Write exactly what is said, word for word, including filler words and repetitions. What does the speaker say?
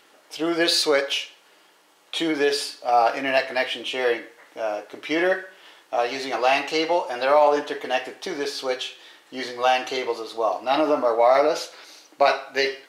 through this switch to this uh, internet connection sharing uh, computer uh, using a LAN cable, and they're all interconnected to this switch using LAN cables as well. None of them are wireless, but they